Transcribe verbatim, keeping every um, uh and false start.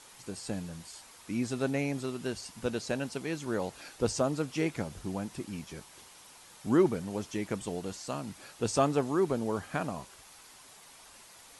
descendants. These are the names of the, the descendants of Israel, the sons of Jacob who went to Egypt. Reuben was Jacob's oldest son. The sons of Reuben were Hanok,